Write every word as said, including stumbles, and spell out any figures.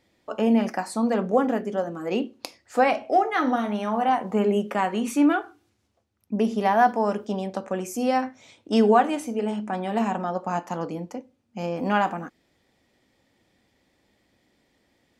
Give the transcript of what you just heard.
en el Casón del Buen Retiro de Madrid. Fue una maniobra delicadísima, vigilada por quinientos policías y guardias civiles españoles armados pues hasta los dientes. Eh, no era para nada.